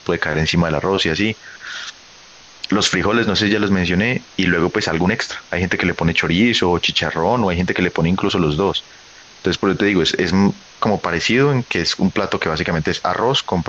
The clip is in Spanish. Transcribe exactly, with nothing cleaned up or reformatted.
puede caer encima del arroz y así. Los frijoles, no sé si ya los mencioné, y luego pues algún extra. Hay gente que le pone chorizo o chicharrón, o hay gente que le pone incluso los dos. Entonces por eso te digo, es, es como parecido en que es un plato que básicamente es arroz con